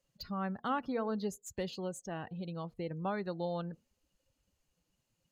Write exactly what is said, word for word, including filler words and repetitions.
time archaeologist specialist uh, heading off there to mow the lawn.